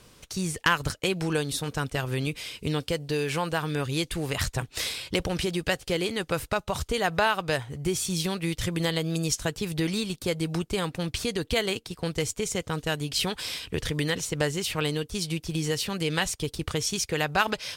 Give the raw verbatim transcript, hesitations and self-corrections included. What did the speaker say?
Quise, Ardres et Boulogne sont intervenus. Une enquête de gendarmerie est ouverte. Les pompiers du Pas-de-Calais ne peuvent pas porter la barbe. Décision du tribunal administratif de Lille qui a débouté un pompier de Calais qui contestait cette interdiction. Le tribunal s'est basé sur les notices d'utilisation des masques qui précisent que la barbe